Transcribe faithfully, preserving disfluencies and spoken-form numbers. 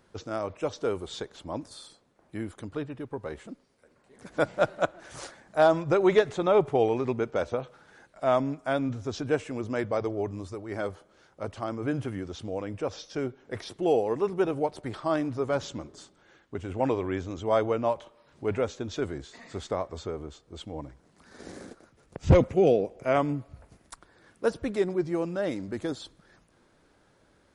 It's now just over six months. You've completed your probation. Thank you. um, that we get to know Paul a little bit better. Um, and the suggestion was made by the wardens that we have a time of interview this morning just to explore a little bit of what's behind the vestments, which is one of the reasons why we're not we're dressed in civvies to start the service this morning. So, Paul, um, let's begin with your name, because